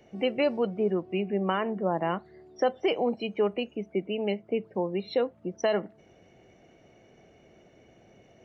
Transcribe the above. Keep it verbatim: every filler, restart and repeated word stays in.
दिव्य बुद्धि रूपी विमान द्वारा सबसे ऊंची चोटी की स्थिति में स्थित हो विश्व की सर्व